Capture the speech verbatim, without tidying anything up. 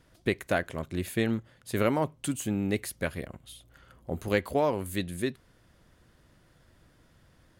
spectacle entre les films, c'est vraiment toute une expérience. On pourrait croire vite vite